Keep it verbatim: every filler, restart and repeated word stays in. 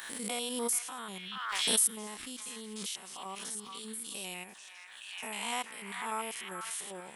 The day was fine. The smoky tinge of autumn in the air. Her head and heart were full.